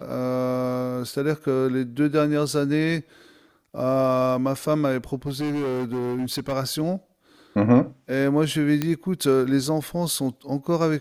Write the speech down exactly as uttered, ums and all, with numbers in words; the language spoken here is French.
Euh, c'est-à-dire que les deux dernières années, euh, ma femme m'avait proposé euh, de- une séparation. Mhm. Et moi, je lui ai dit, écoute, euh, les enfants sont encore avec